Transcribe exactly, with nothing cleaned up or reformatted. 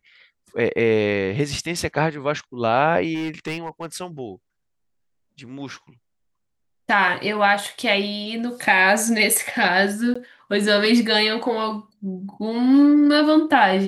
é, é, resistência cardiovascular e ele tem uma condição boa de músculo. Tá, eu acho que aí, no caso, nesse caso, os homens ganham com alguma vantagem.